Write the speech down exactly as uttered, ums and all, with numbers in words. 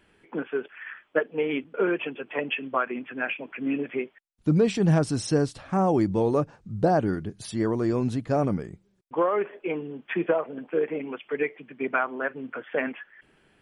weaknesses that need urgent attention by the international community. The mission has assessed how Ebola battered Sierra Leone's economy. Growth in two thousand thirteen was predicted to be about eleven percent.